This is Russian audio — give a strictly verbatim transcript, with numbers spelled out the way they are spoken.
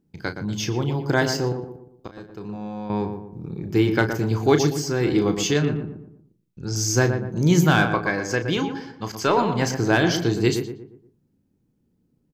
никак ничего не украсил, поэтому да и как-то не хочется, и вообще за... не знаю, пока я забил, но в целом мне сказали, что здесь